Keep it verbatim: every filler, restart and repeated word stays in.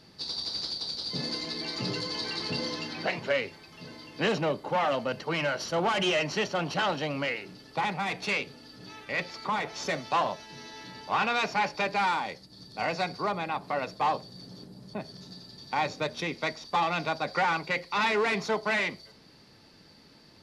Pengfei, there's no quarrel between us, so why do you insist on challenging me? Dan Hai Chi, it's quite simple. One of us has to die. There isn't room enough for us both. As the chief exponent of the ground kick, I reign supreme.